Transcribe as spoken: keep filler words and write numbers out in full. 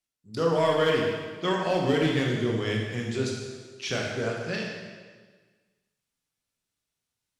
They're already they're already gonna go in and just check that thing.